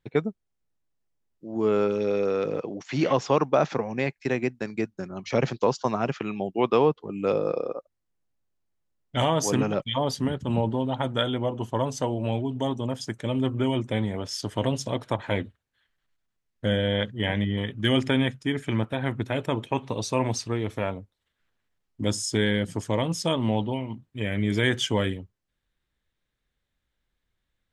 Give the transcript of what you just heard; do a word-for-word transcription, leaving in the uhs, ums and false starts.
كده. و... وفي آثار بقى فرعونية كتيرة جدا جدا. أنا مش عارف أنت أصلا عارف الموضوع دوت ولا اه ولا سمعت، لأ. اه سمعت الموضوع ده، حد قال لي برضو فرنسا، وموجود برضو نفس الكلام ده في دول تانية، بس فرنسا اكتر حاجة. آه يعني دول تانية كتير في المتاحف بتاعتها بتحط آثار مصرية فعلا، بس آه في فرنسا الموضوع يعني زايد شوية.